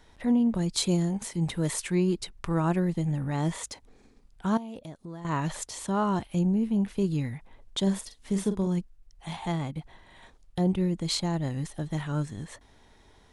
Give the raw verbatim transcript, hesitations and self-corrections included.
Turning by chance into a street broader than the rest, I at last saw a moving figure just visible ahead under the shadows of the houses.